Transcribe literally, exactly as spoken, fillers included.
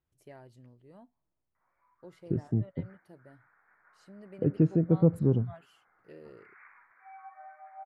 ihtiyacın oluyor. O şeyler de Kesinlikle. önemli tabii. Şimdi benim Ya bir kesinlikle toplantım katılıyorum. var. Ee,